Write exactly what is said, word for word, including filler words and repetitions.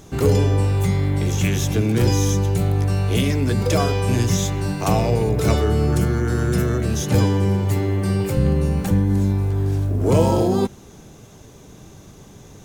Gold is just a mist in the darkness, all covered in snow.